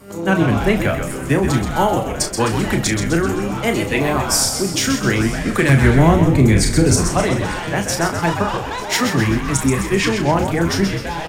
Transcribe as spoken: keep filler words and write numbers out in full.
Not even think of. They'll do all of it, while you can do literally anything else. With TruGreen, you can have your lawn looking as good as a putting green. That's not hyperbole. TruGreen is the official lawn care treatment.